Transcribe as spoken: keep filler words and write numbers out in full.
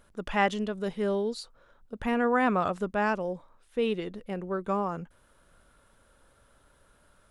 The pageant of the hills, the panorama of the battle, faded and were gone.